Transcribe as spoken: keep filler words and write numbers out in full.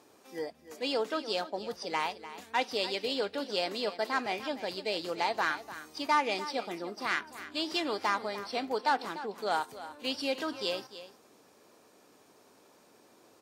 子，唯有周姐红不起来，而且也唯有周姐没有和他们任何一位有来往，其他人却很融洽。林心如大婚全部到场祝贺，唯缺周姐